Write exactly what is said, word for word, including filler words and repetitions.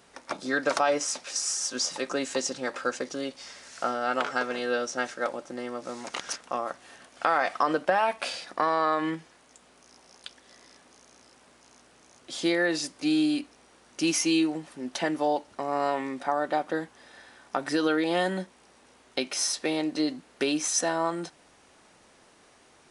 your device specifically fits in here perfectly. Uh, I don't have any of those, and I forgot what the name of them are. Alright, on the back, um, here's the D C ten volt um, power adapter, auxiliary in, expanded bass sound,